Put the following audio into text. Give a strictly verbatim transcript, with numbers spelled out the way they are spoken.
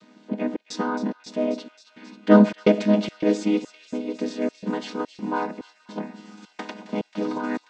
Whenever you saw us on stage, don't forget to enjoy your seats. You deserve much more, Mark. Thank you, Mark.